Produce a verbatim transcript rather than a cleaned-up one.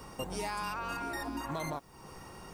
Yeah, mama.